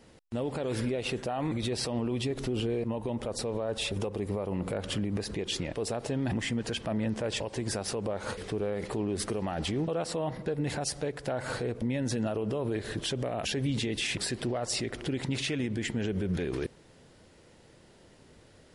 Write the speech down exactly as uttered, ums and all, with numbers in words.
Nauka rozwija się tam, gdzie są ludzie, którzy mogą pracować w dobrych warunkach, czyli bezpiecznie. Poza tym musimy też pamiętać o tych zasobach, które Król zgromadził oraz o pewnych aspektach międzynarodowych. Trzeba przewidzieć sytuacje, których nie chcielibyśmy, żeby były.